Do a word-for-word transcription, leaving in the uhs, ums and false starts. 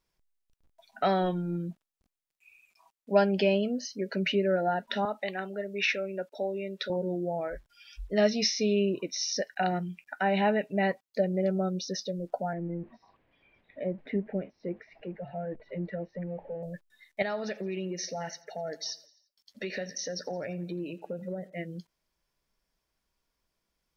um, run games, your computer or laptop, and I'm going to be showing Napoleon Total War. And as you see, it's um, I haven't met the minimum system requirements at two point six gigahertz Intel single core, and I wasn't reading this last part because it says or A M D equivalent, and